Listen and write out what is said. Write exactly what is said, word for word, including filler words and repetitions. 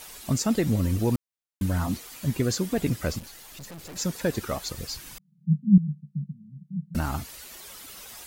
On Sunday morning, a woman will come round and give us a wedding present. She's going to take some photographs of us. An hour.